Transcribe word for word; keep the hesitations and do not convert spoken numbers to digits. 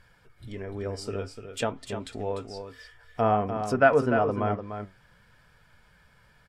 you know, we all sort of, sort of jumped, jumped in towards. towards. Um, um, so that was so another, that was another moment. moment.